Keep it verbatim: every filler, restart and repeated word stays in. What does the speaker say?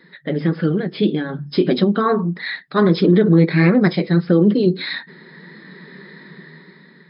Tại vì sáng sớm là chị chị phải trông con, con nhà chị mới được mười tháng mà chạy sáng sớm thì